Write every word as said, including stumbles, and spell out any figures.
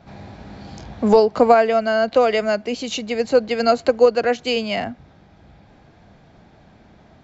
волкова алена анатольевна тысяча девятьсот девяностого года рождения